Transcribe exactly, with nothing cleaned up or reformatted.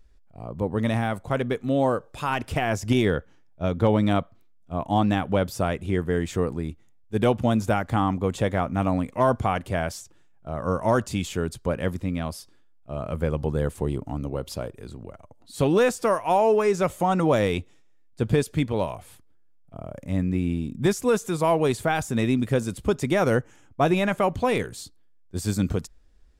Uh, but we're going to have quite a bit more podcast gear uh, going up uh, on that website here very shortly. the dope ones dot com. Go check out not only our podcast uh, or our T-shirts, but everything else uh, available there for you on the website as well. So lists are always a fun way to piss people off. Uh, and the this list is always fascinating because it's put together by the N F L players. This isn't put